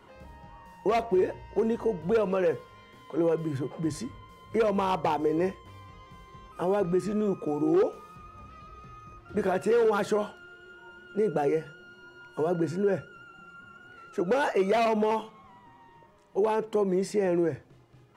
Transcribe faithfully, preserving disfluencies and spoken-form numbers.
ó wá pé ó ní kó gbé ọmọ rẹ̀ kó lè wá gbé sí iye ọmọ abàmì ní àwọn agbè sínú ìkòrò bí ká tí ń wọn aṣọ ní ìgbà yẹn àwọn agbè sínú ẹ̀ ṣùgbọ́n ìyá ọmọ ó wá ń tọ́ mi sí ẹ̀rùn ẹ̀